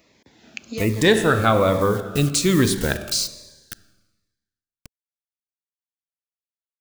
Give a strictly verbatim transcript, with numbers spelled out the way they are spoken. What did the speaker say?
They differ, however, in two respects.